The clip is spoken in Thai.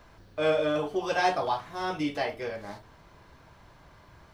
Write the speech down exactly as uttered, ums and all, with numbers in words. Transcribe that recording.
เออเออพูดก็ได้แต่ว่าห้ามดีใจเกินนะ